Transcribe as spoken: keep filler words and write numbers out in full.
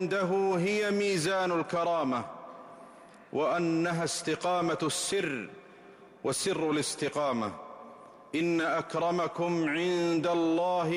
عنده هي ميزان الكرامة، وأنها استقامة السر وسر الاستقامة. إن أكرمكم عند الله